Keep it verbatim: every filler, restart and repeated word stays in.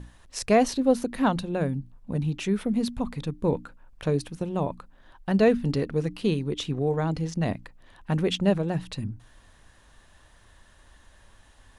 Scarcely was the Count alone when he drew from his pocket a book closed with a lock, and opened it with a key which he wore round his neck, and which never left him.